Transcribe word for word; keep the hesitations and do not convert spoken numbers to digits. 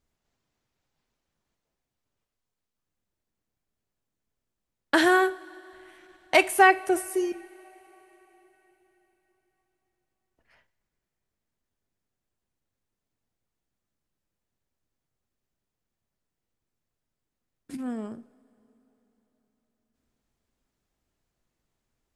Ajá, exacto, sí. Ujú.